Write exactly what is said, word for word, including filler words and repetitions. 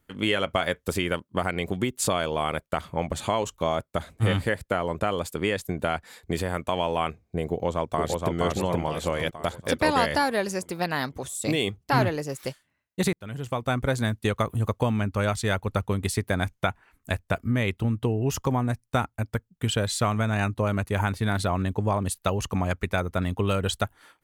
vieläpä, että siitä vähän niin kuin vitsaillaan, että onpas hauskaa, että he, he, täällä on tällaista viestintää, niin sehän tavallaan niin kuin osaltaan, osaltaan myös normalisoi. Että, se et, pelaa okay. täydellisesti Venäjän pussiin. Niin. Täydellisesti. Mm. Ja sitten on Yhdysvaltain presidentti, joka, joka kommentoi asiaa kutakuinkin siten, että, että me ei tuntuu uskovan, että, että kyseessä on Venäjän toimet ja hän sinänsä on niin kuin valmis sitä uskomaan ja pitää tätä niin kuin löydöstä